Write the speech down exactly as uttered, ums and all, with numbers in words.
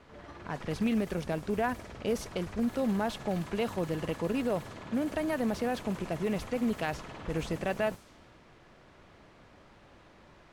A tres mil metros de altura es el punto más complejo del recorrido. No entraña demasiadas complicaciones técnicas, pero se trata